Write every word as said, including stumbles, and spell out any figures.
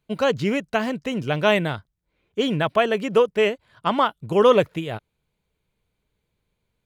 ᱚᱝᱠᱟ ᱡᱤᱣᱮᱫ ᱛᱟᱦᱮᱱ ᱛᱮᱧ ᱞᱟᱸᱜᱟᱭᱮᱱᱟ ! ᱤᱧ ᱱᱟᱯᱟᱭ ᱞᱟᱹᱜᱤᱫᱚᱜ ᱛᱮ ᱟᱢᱟᱜ ᱜᱚᱲᱚ ᱞᱟᱹᱠᱛᱤᱼᱟ !